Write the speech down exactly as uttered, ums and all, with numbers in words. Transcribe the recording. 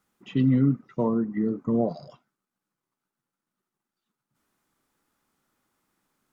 Continue toward your goal.